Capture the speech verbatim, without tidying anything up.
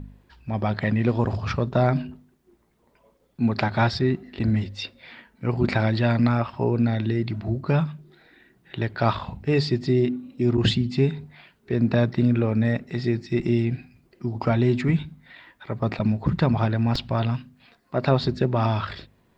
mabaka ne le gore go shota motlakase le metsi mme go tla jana go na le dibuka le kago e setse e rusitse penta ting lone e setse e utlwaletswe re batla mokhuta mogale masepala ba tlhaosetse baagi